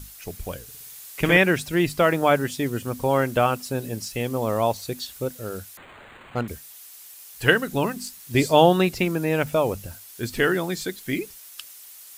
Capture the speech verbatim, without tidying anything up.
actual player. Commanders' three starting wide receivers, McLaurin, Dotson, and Samuel, are all six foot or under. Terry McLaurin's the only team in the N F L with that. Is Terry only six feet?